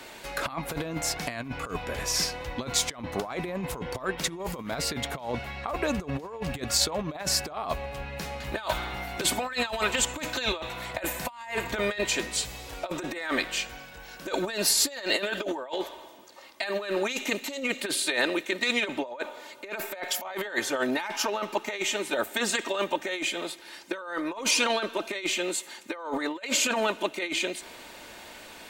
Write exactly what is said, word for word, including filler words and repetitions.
confidence, and purpose. Let's jump right in for part two of a message called, How Did the World Get So Messed Up? Now, this morning I want to just quickly look at five dimensions of the damage. That when sin entered the world, and when we continue to sin, we continue to blow it, it affects five areas. There are natural implications, there are physical implications, there are emotional implications, there are relational implications.